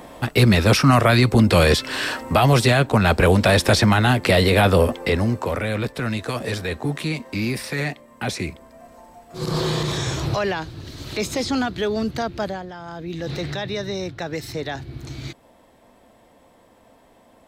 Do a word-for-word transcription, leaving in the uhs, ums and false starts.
eme dos uno radio punto es. Vamos ya con la pregunta de esta semana que ha llegado en un correo electrónico, es de Cookie y dice así. Hola, esta es una pregunta para la bibliotecaria de cabecera.